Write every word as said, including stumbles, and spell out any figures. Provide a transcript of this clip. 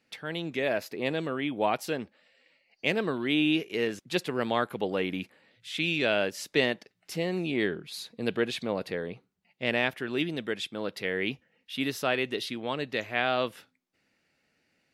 Turning guest, Anna Marie Watson. Anna Marie is just a remarkable lady. She uh, spent ten years in the British military, and after leaving the British military, she decided that she wanted to have